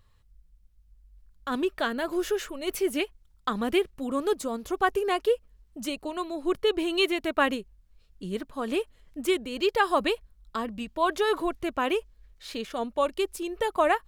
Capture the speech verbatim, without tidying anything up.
আমি কানাঘুষো শুনেছি যে আমাদের পুরনো যন্ত্রপাতি নাকি যে কোনও মুহূর্তে ভেঙে যেতে পারে। এর ফলে যে দেরিটা হবে আর বিপর্যয় ঘটতে পারে সে সম্পর্কে চিন্তা করা